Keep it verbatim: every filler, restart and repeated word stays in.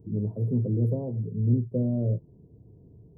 من الحاجات اللي مخلّيها صعب إن أنت